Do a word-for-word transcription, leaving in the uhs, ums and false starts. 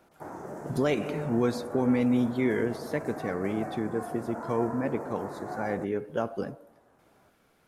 Blake was for many years secretary to the Physico-Medical Society of Dublin.